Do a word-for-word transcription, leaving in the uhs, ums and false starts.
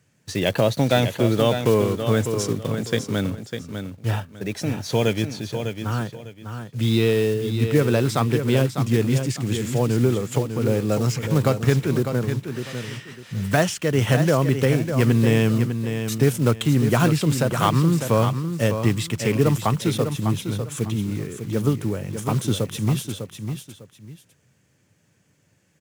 Så jeg kan også nogle gange flytte det op på, på venstre side på en ting, men, men ja, det er ikke sådan sort og hvidt, sort og hvidt. Nej, nej. Vi, øh, vi bliver vel alle sammen lidt mere idealistiske, hvis vi får en øl eller to eller et eller andet, så kan man godt pendle lidt med det. Hvad skal det handle om i dag? Jamen, øh, Steffen og Kim, jeg har ligesom sat rammen for, at øh, vi skal tale lidt om fremtidsoptimisme, fordi jeg ved, du er en fremtidsoptimist.